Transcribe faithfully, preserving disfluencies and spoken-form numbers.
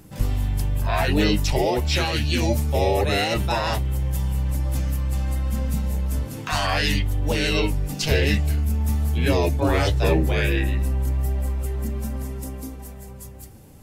I will torture you forever. I will take your breath away.